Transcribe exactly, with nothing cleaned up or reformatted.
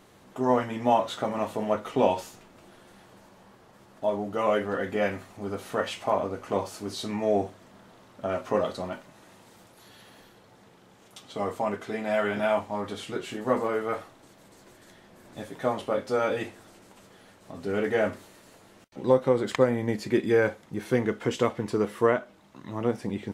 grimy marks coming off on my cloth, I will go over it again with a fresh part of the cloth with some more uh, product on it. So I'll find a clean area now, I'll just literally rub over. If it comes back dirty, I'll do it again. Like I was explaining, you need to get your, your finger pushed up into the fret. I don't think you can